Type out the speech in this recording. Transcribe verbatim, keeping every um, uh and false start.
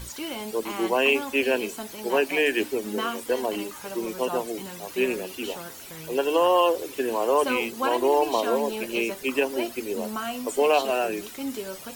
students, and N L P is something that gets massive and incredible results in a very short period of time. So what I'm going to be showing you is a quick mindset shift. You can do a quick